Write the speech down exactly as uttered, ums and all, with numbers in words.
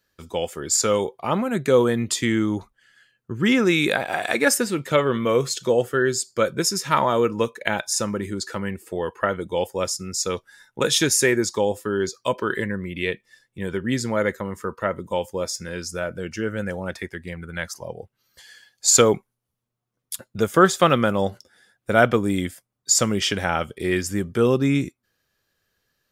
of golfers. So I'm going to go into really, I, I guess this would cover most golfers, but this is how I would look at somebody who's coming for private golf lessons. So let's just say this golfer is upper intermediate. You know, the reason why they're coming for a private golf lesson is that they're driven, they want to take their game to the next level. So the first fundamental that I believe somebody should have is the ability